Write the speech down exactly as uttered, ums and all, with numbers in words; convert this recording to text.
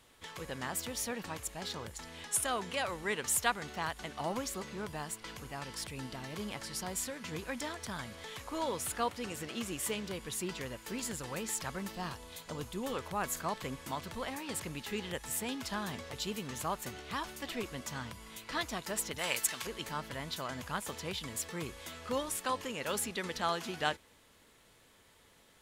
with a Master's Certified Specialist. So get rid of stubborn fat and always look your best without extreme dieting, exercise, surgery, or downtime. Cool Sculpting is an easy same-day procedure that freezes away stubborn fat. And with dual or quad sculpting, multiple areas can be treated at the same time, achieving results in half the treatment time. Contact us today. It's completely confidential and the consultation is free. Cool Sculpting at O C Dermatology dot com.